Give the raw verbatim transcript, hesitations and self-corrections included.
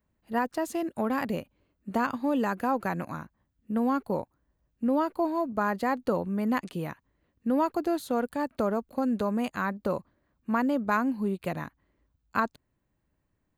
ᱨᱟᱪᱟᱥᱮᱱ ᱚᱲᱟᱜ ᱨᱮ ᱫᱟᱜ ᱦᱚᱸ ᱞᱟᱜᱟᱣ ᱜᱟᱱᱚᱜᱼᱟ ᱱᱚᱣᱟ ᱠᱚ ᱱᱚᱣᱟ ᱠᱚᱦᱚᱸ ᱵᱟᱡᱟᱨ ᱫᱚ ᱢᱮᱱᱟᱜ ᱜᱮᱭᱟ ᱱᱚᱣᱟ ᱠᱚᱫᱚ ᱥᱚᱨᱠᱟᱨ ᱛᱚᱨᱚᱯᱷ ᱠᱷᱚᱱ ᱫᱚᱢᱮ ᱟᱸᱴ ᱫᱚ ᱢᱟᱱᱮ ᱵᱟᱝ ᱦᱩᱭ ᱠᱟᱱᱟ ᱾ ᱟᱛᱳ